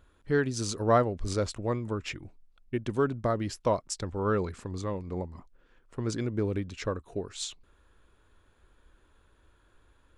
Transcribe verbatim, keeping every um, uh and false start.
Herodes' arrival possessed one virtue. It diverted Bobby's thoughts temporarily from his own dilemma, from his inability to chart a course.